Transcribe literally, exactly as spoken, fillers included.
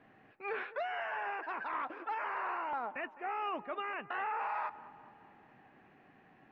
Let's go! Come on!